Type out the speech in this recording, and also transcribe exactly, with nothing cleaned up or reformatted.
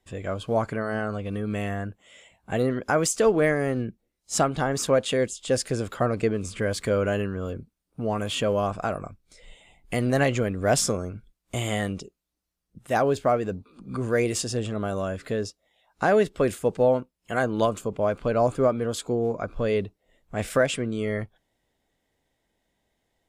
I was walking around like a new man. I didn't. I was still wearing sometimes sweatshirts just because of Cardinal Gibbons' dress code. I didn't really want to show off. I don't know. And then I joined wrestling, and that was probably the greatest decision of my life because I always played football, and I loved football. I played all throughout middle school. I played my freshman year.